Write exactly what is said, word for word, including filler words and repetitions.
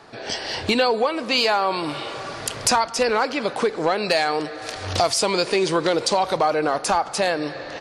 You know, one of the um, top ten, and I'll give a quick rundown of some of the things we're going to talk about in our top ten.